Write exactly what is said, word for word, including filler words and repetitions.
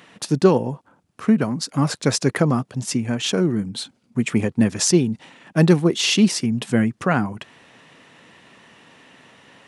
To the door, Prudence asked us to come up and see her showrooms, which we had never seen, and of which she seemed very proud.